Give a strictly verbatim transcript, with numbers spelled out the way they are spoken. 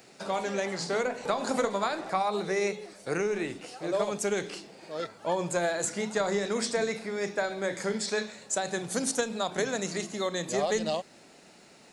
Gar nicht länger stören. Danke für den Moment, Karl W. Röhrig. Willkommen zurück. Und äh, es gibt ja hier eine Ausstellung mit dem Künstler seit dem fünfzehnten April, wenn ich richtig orientiert ja, bin. Genau.